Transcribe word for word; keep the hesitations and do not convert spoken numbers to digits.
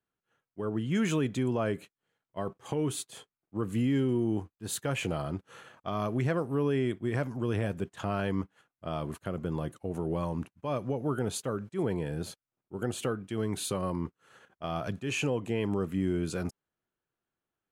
where we usually do like our post review discussion on. Uh, we haven't really, we haven't really had the time. Uh, we've kind of been like overwhelmed, but what we're going to start doing is we're going to start doing some uh, additional game reviews and